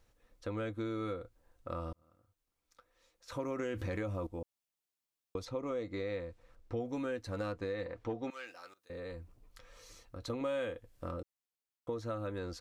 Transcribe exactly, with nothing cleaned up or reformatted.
정말 그 어, 서로를 배려하고 서로에게 복음을 전하되 복음을 나누되 어, 정말 어, 포사하면서